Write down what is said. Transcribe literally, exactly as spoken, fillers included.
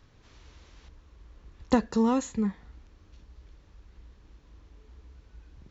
так классно